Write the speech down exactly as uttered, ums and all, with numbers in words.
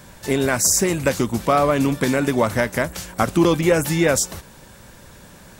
en la celda que ocupaba en un penal de Oaxaca, Arturo Díaz Díaz.